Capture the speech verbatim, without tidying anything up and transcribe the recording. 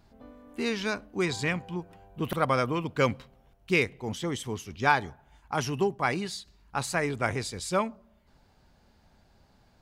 Veja o exemplo do trabalhador do campo, que, com seu esforço diário, ajudou o país a sair da recessão